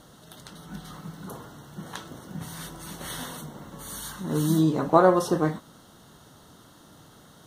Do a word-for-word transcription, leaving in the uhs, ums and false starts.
Aí, agora você vai